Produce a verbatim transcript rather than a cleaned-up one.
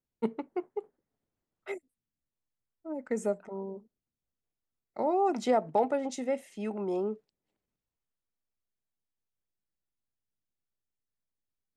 Ai, coisa boa. Ô, dia bom pra gente ver filme, hein?